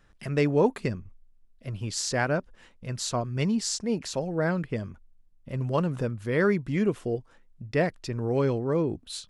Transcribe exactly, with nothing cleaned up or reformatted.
And they woke him, and he sat up and saw many snakes all round him, and one of them very beautiful, decked in royal robes.